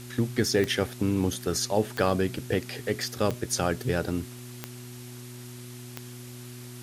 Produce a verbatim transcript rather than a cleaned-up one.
Fluggesellschaften muss das Aufgabegepäck extra bezahlt werden.